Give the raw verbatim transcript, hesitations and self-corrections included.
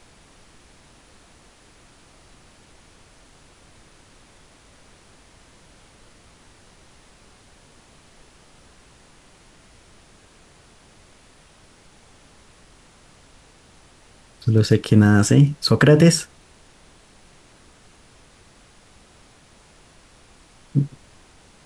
Solo sé que nada sé. Sócrates.